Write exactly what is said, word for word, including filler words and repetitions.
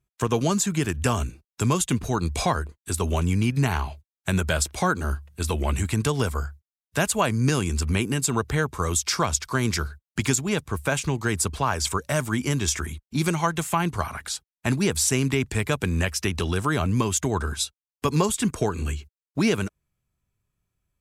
For the ones who get it done, the most important part is the one you need now. And the best partner is the one who can deliver. That's why millions of maintenance and repair pros trust Grainger, because we have professional-grade supplies for every industry, even hard-to-find products. And we have same-day pickup and next-day delivery on most orders. But most importantly, we have an